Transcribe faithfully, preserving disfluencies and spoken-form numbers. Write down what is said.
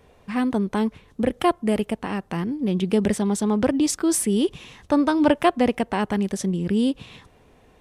tentang berkat dari ketaatan dan juga bersama-sama berdiskusi tentang berkat dari ketaatan itu sendiri.